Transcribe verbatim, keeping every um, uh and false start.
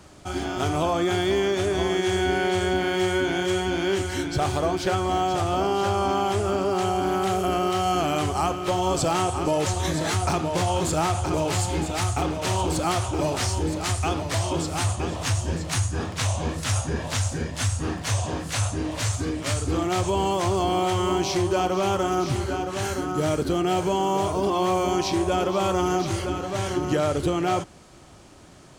تنهای زهرا شوم عباس عباس عباس عباس عباس عباس عباس گر تو نباشی در برم گر تو نباشی در برم گر تو نباشی